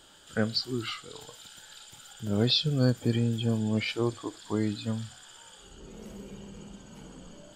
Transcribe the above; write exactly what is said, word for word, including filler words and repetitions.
Прям слышу его. Давай сюда перейдем, еще тут поедем.